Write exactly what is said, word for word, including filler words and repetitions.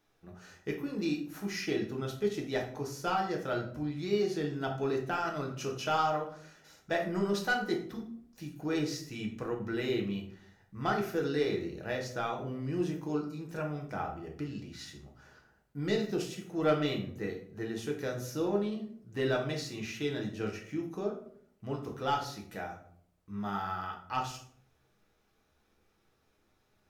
no? E quindi fu scelto una specie di accozzaglia tra il pugliese, il napoletano, il ciociaro. Beh, nonostante tutti questi problemi, My Fair Lady resta un musical intramontabile, bellissimo. Merito sicuramente delle sue canzoni, della messa in scena di George Cukor, molto classica ma assolutamente